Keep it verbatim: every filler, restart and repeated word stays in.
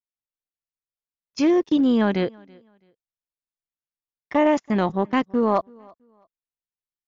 重機によるカラスの捕獲を